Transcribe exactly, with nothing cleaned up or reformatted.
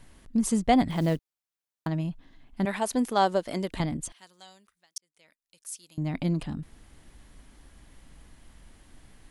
Missus Bennet had no economy, and her husband's love of independence had alone prevented their exceeding their income.